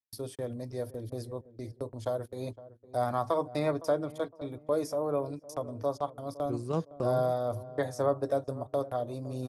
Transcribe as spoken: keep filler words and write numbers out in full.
السوشيال ميديا في الفيسبوك، تيك توك، مش عارف إيه. آآ أنا أعتقد إن هي بتساعدنا بشكل كويس أوي لو أنت استخدمتها صح مثلًا. بالضبط آه. آآ في حسابات بتقدّم محتوى تعليمي،